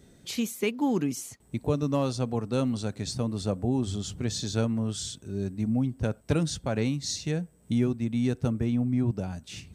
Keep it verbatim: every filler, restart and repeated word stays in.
seguros. E quando nós abordamos a questão dos abusos, precisamos de muita transparência e eu diria também humildade.